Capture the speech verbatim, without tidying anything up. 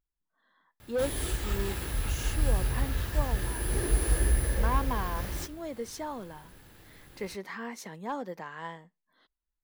也许是我看错了。妈妈欣慰地笑了，这是她想要的答案。